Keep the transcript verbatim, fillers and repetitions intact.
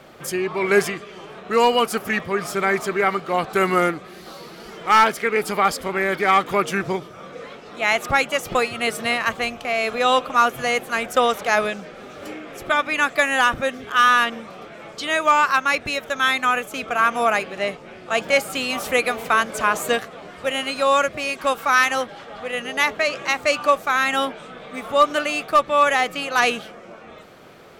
But Lizzie, we all want the three points tonight and we haven't got them, and ah, it's going to be a tough ask for me, the hard quadruple. Yeah, it's quite disappointing, isn't it? I think uh, we all come out of there tonight thoughts going, it's probably not going to happen, and do you know what, I might be of the minority, but I'm alright with it. Like, this team's friggin' fantastic. We're in a European Cup final, we're in an F A, F A Cup final, we've won the League Cup already, like,